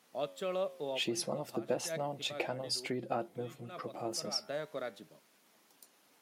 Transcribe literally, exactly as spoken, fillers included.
She is one of the best-known Chicano street art movement propulsors.